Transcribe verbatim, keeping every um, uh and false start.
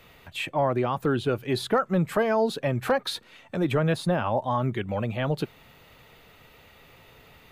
are the authors of Escarpment Trails and Treks, and they join us now on Good Morning Hamilton.